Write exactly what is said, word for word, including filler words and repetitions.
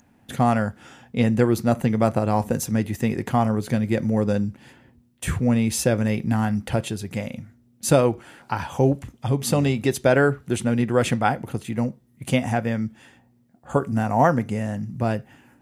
Connor, and there was nothing about that offense that made you think that Connor was going to get more than twenty-seven, eight, nine touches a game. So I hope I hope Sony gets better. There's no need to rush him back because you don't you can't have him hurting that arm again. But